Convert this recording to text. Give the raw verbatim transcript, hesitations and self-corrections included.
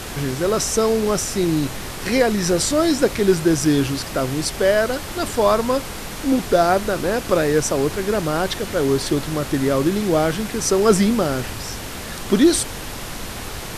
Elas são, assim, realizações daqueles desejos que estavam à espera, na forma mudada, né, para essa outra gramática, para esse outro material de linguagem, que são as imagens. Por isso,